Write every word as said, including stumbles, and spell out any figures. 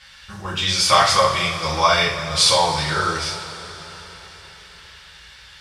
where Jesus talks about being the light and the salt of the earth.